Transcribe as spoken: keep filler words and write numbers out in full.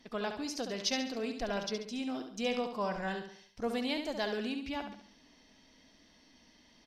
con l'acquisto del centro italo-argentino Diego Corral, proveniente dall'Olimpia